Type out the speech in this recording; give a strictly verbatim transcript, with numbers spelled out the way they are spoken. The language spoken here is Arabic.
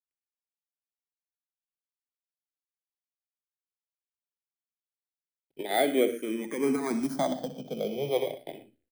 عادي، بس المكان ده ما تدوس على حتة الأزازة بقى.